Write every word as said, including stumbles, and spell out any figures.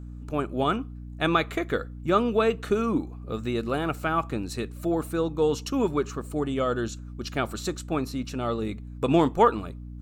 point one. And my kicker, Younghoe Koo of the Atlanta Falcons, hit four field goals, two of which were forty-yarders, which count for six points each in our league. But more importantly,